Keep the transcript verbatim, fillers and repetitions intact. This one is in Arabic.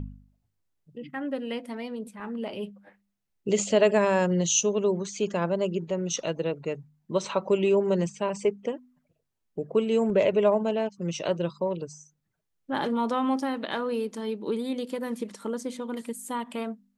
الحمد لله تمام، انتي عاملة ايه؟ لسه راجعة من الشغل وبصي تعبانة جدا مش قادرة بجد. بصحى كل يوم من الساعة ستة وكل يوم بقابل عملاء فمش قادرة خالص. لا، الموضوع متعب قوي. طيب قوليلي كده، انتي بتخلصي شغلك الساعة كام؟